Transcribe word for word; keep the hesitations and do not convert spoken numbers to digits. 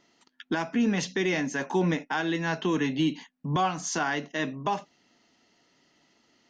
La prima esperienza come allenatore di Burnside è Buffalo